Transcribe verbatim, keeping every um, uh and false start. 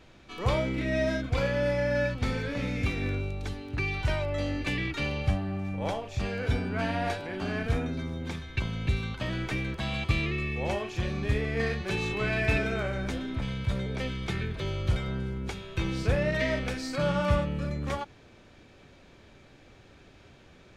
broken when you leave. Won't you write me letters? Won't you knit me sweaters? Send me something.